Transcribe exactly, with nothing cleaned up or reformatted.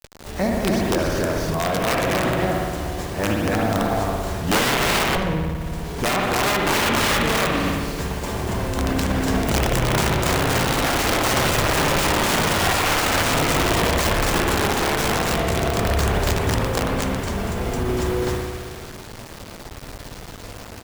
And this guest is my and now,